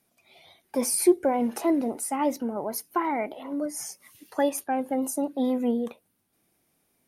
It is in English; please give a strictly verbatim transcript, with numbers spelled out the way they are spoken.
The superintendent Sizemore was fired and was replaced by Vincent E. Reed.